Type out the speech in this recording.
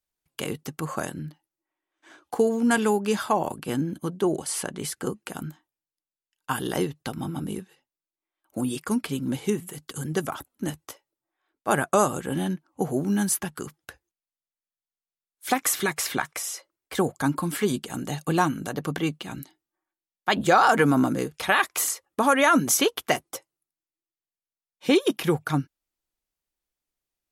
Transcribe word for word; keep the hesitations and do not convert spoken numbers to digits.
ute på sjön. Korna låg i hagen och dåsade i skuggan. Alla utom Mamma Mu. Hon gick omkring med huvudet under vattnet. Bara öronen och hornen stack upp. Flax, flax, flax. Kråkan kom flygande och landade på bryggan. Vad gör du, Mamma Mu? Krax! Vad har du i ansiktet? Hej, kråkan!